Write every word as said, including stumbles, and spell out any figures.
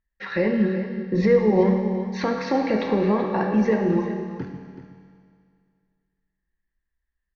Fresnes, zéro un, cinq cent quatre-vingts à Izernois